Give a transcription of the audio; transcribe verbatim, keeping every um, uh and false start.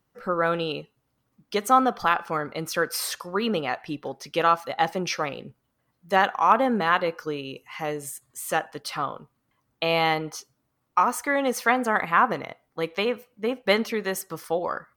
Peroni gets on the platform and starts screaming at people to get off the effing train, that automatically has set the tone. And Oscar and his friends aren't having it. Like they've they've been through this before.